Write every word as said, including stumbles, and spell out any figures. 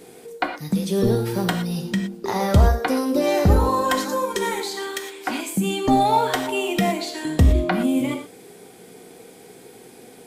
Did you look for me? I walked in the room.